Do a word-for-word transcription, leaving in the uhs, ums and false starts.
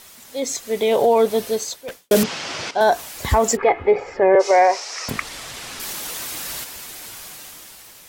this video or the description uh, how to get this server.